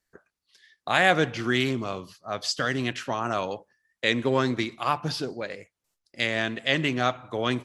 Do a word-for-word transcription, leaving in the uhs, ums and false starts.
I have a dream of, of starting in Toronto and going the opposite way and ending up going